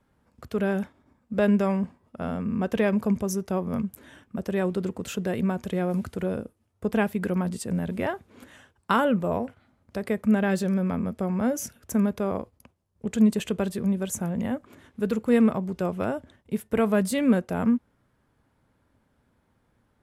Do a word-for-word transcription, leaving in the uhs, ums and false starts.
które będą materiałem kompozytowym, materiału do druku trzy D i materiałem, który potrafi gromadzić energię, albo, tak jak na razie my mamy pomysł, chcemy to uczynić jeszcze bardziej uniwersalnie, wydrukujemy obudowę i wprowadzimy tam